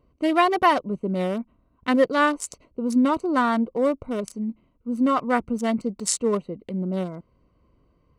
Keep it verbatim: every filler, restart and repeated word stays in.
They ran about with the mirror, and at last there was not a land or a person who was not represented distorted in the mirror.